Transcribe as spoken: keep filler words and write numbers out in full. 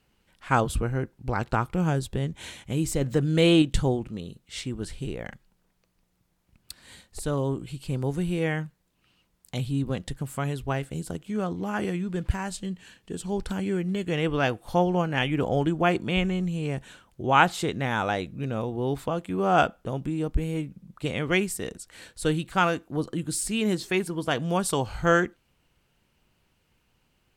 house with her black doctor husband. And he said, the maid told me she was here. So he came over here and he went to confront his wife. And he's like, you're a liar. You've been passing this whole time. You're a nigger. And they were like, hold on now. You're the only white man in here. Watch it now. Like, you know, we'll fuck you up. Don't be up in here getting racist. So he kind of was, you could see in his face, it was like more so hurt.